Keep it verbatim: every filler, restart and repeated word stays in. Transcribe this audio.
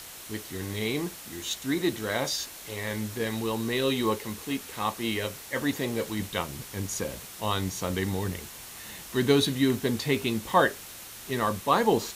with your name, your street address, and then we'll mail you a complete copy of everything that we've done and said on Sunday morning. For those of you who've been taking part in our Bible